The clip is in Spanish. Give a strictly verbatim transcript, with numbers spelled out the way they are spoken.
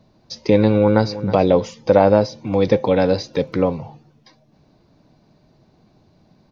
Tienen unas balaustradas muy decoradas de plomo.